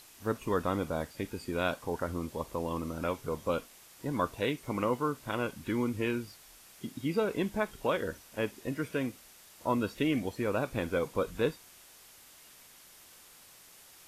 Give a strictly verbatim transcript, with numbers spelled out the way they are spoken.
Rip to our Diamondbacks. Hate to see that. Cole Calhoun's left alone in that outfield. But, yeah, Marte coming over, kind of doing his... He, he's an impact player. It's interesting on this team. We'll see how that pans out. But this